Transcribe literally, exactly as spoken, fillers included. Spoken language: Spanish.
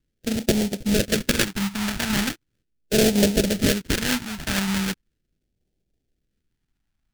principalmente convertirte en fin de semana, pero es mejor dejar el